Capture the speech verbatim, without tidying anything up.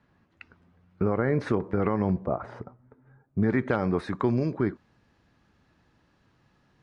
Lorenzo però non passa, meritandosi comunque